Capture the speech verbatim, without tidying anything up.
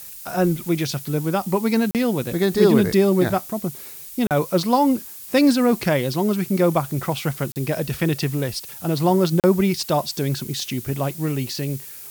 And we just have to live with that. But we're going to deal with it. We're going to deal we're with, gonna deal with yeah. that problem. You know, as long things are okay, as long as we can go back and cross-reference and get a definitive list, and as long as nobody starts doing something stupid like releasing